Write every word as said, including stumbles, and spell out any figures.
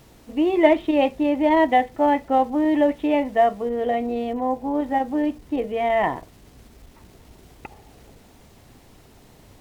Виля тебя, да сколько было, всех забыла, не могу забыть тебя.